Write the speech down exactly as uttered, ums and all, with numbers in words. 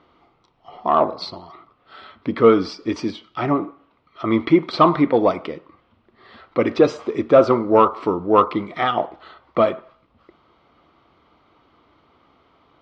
Horrible song. Because it's his, I don't, I mean, people, some people like it. But it just, it doesn't work for working out. But